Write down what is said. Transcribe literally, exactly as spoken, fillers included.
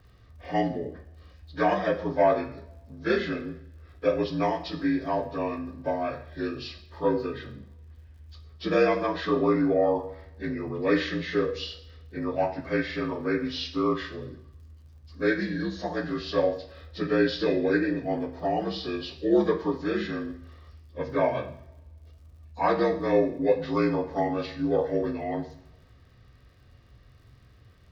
humble. God had provided vision that was not to be outdone by his provision. Today, I'm not sure where you are in your relationships, in your occupation, or maybe spiritually. Maybe you find yourself today still waiting on the promises or the provision of God. I don't know what dream or promise you are holding on